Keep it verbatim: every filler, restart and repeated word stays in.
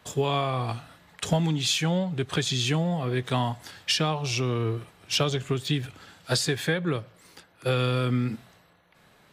trois, trois munitions de précision avec une charge, charge explosive assez faible. Euh,